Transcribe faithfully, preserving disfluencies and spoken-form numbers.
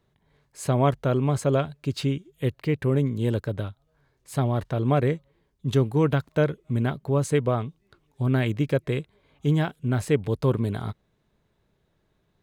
ᱥᱟᱶᱟᱨ ᱛᱟᱞᱢᱟ ᱥᱟᱞᱟᱜ ᱠᱤᱪᱷᱤ ᱮᱴᱠᱮᱴᱚᱲᱮᱧ ᱧᱮᱞ ᱟᱠᱟᱫᱟ ᱾ ᱥᱟᱶᱟᱨ ᱛᱟᱞᱢᱟ ᱨᱮ ᱡᱳᱜᱽᱜᱚ ᱰᱟᱠᱛᱟᱨ ᱢᱮᱱᱟᱜ ᱠᱚᱣᱟ ᱥᱮ ᱵᱟᱝ ᱚᱱᱟ ᱤᱫᱤ ᱠᱟᱛᱮ ᱤᱧᱟᱹᱜ ᱱᱟᱥᱮ ᱵᱚᱛᱚᱨ ᱢᱮᱱᱟᱜᱼᱟ ᱾